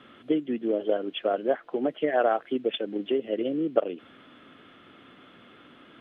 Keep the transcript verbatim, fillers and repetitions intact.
دی دوی دو هەزار و چواردە حکوومەتی عێراقی بەشەبوجەی هەرێمی بڕی.